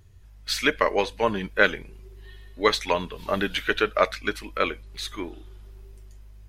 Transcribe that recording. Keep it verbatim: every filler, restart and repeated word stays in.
Slipper was born in Ealing, West London and educated at Little Ealing School.